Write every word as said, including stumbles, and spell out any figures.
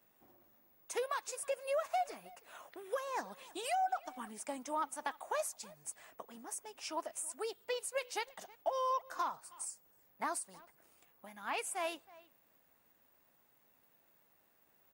Too much is giving you a headache? Well, you're not the one who's going to answer the questions, but we must make sure that Sweep beats Richard at all costs. Now, Sweep, when I say